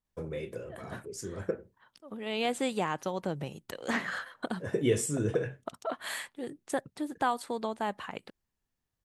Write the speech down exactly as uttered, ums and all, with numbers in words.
美德吧，不是吗？我觉得应该是亚洲的美德，也是。就是这就是到处都在排队。